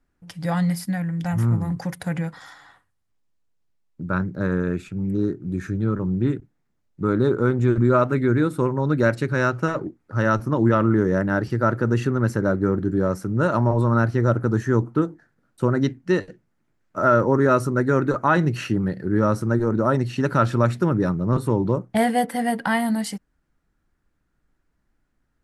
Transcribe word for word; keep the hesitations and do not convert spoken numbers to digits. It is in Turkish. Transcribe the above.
gidiyor. Annesini ölümden falan Hmm. kurtarıyor. Ben eee, şimdi düşünüyorum bir böyle önce rüyada görüyor sonra onu gerçek hayata hayatına uyarlıyor. Yani erkek arkadaşını mesela gördü rüyasında ama o zaman erkek arkadaşı yoktu. Sonra gitti eee, o rüyasında gördüğü aynı kişiyi mi rüyasında gördüğü aynı kişiyle karşılaştı mı bir anda nasıl oldu? Evet evet aynen o şey.